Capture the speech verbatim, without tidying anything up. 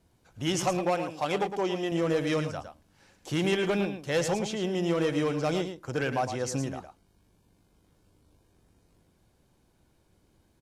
리상관 황해북도인민위원회 위원장, 김일근 개성시 인민위원회 위원장이 그들을 맞이했습니다.